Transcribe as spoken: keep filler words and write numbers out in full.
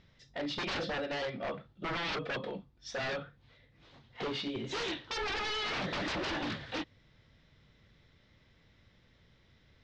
and she goes by the name of Laura Bubble. So here she is.